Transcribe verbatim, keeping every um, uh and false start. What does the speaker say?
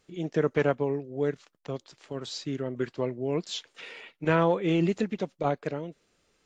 interoperable Web dot four point zero and virtual worlds. Now, a little bit of background